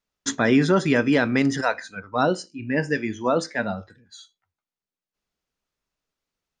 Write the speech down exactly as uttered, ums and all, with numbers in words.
En alguns països hi havia menys gags verbals i més de visuals que a d'altres.